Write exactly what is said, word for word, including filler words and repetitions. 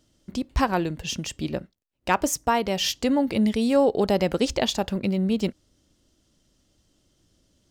Die Paralympischen Spiele. Gab es bei der Stimmung in Rio oder der Berichterstattung in den Medien